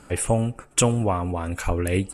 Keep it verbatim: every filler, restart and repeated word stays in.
颱風中環環球里